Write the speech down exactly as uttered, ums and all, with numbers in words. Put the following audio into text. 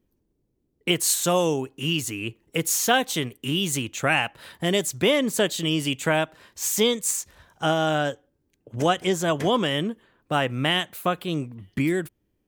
It's so easy. It's such an easy trap. And it's been such an easy trap since uh, What is a Woman by Matt fucking Beard